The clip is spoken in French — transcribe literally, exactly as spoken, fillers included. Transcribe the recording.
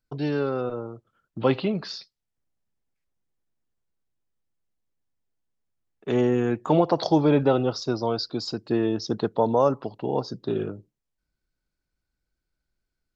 des euh, Vikings. Et comment t'as trouvé les dernières saisons? Est-ce que c'était c'était pas mal pour toi? C'était